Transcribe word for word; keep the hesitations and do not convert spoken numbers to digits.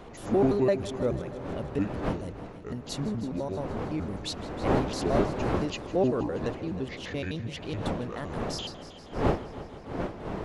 four legs growing, a big head, and two long ears. He saw to his horror that he was changed into an axe.